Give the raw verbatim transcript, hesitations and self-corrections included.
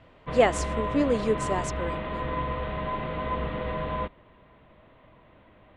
Yes, for really you exasperate me.